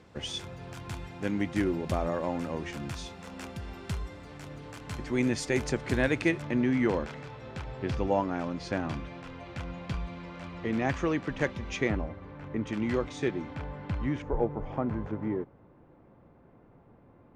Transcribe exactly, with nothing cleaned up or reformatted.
than we do about our own oceans. Between the states of Connecticut and New York is the Long Island Sound, a naturally protected channel into New York City used for over hundreds of years.